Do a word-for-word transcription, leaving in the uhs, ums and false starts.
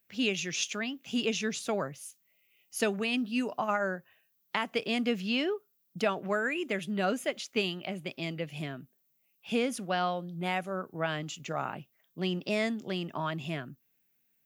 He is your strength. He is your source. So when you are at the end of you, don't worry. There's no such thing as the end of him. His well never runs dry. Lean in, lean on him.